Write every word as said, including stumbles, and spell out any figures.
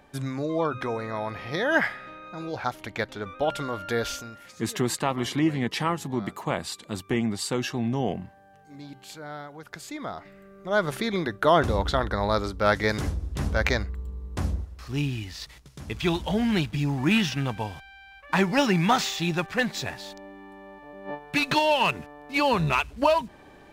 There's more going on here, and we'll have to get to the bottom of this. And is to establish leaving a charitable bequest as being the social norm. Meet uh, with Cosima. But I have a feeling the guard dogs aren't going to let us back in. Back in. Please, if you'll only be reasonable. I really must see the princess. Be gone! You're not welcome!